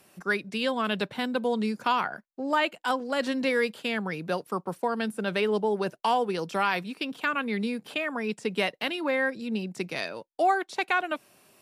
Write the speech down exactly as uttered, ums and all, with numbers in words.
Great deal on a dependable new car. Like a legendary Camry built for performance and available with all-wheel drive, you can count on your new Camry to get anywhere you need to go. Or check out an